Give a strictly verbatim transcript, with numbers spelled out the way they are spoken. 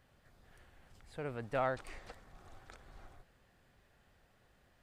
sort of a dark